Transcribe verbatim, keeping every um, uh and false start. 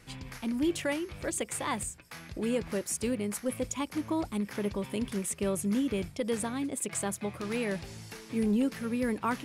And we train for success. We equip students with the technical and critical thinking skills needed to design a successful career. Your new career in architecture